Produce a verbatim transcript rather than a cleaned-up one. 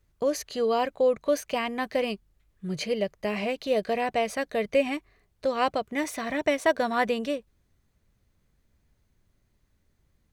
उस QR. Code को scan न करें। मुझे लगता है कि अगर आप ऐसा करते हैं, तो आप अपना सारा पैसा गवां देंगे।